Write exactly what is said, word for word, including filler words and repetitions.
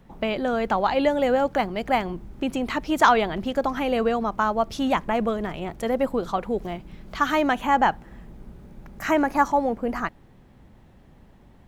เป๊ะเลยแต่ว่าไอ้เรื่องเลเวลแกร่งไม่แกร่งจริงๆถ้าพี่จะเอาอย่างนั้นพี่ก็ต้องให้เลเวลมาป้าว่าพี่อยากได้เบอร์ไหนอ่ะจะได้ไปคุยกับเขาถูกไงถ้าให้มาแค่แบบให้มาแค่ข้อมูลพื้นฐาน